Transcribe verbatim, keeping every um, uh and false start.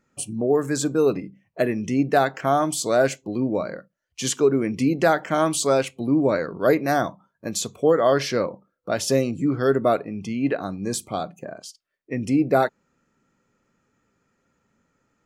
more visibility at Indeed.com slash Blue Wire. Just go to Indeed.com slash Blue Wire right now and support our show by saying you heard about Indeed on this podcast. Indeed.